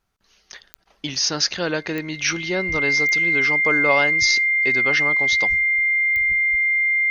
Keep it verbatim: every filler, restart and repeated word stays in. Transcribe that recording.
Il s'inscrit à l'Académie Julian dans les ateliers de Jean-Paul Laurens et de Benjamin Constant.